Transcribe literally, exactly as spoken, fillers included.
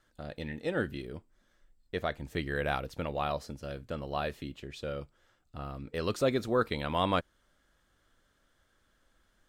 uh, in an interview, if I can figure it out. It's been a while since I've done the live feature, so um, it looks like it's working. I'm on my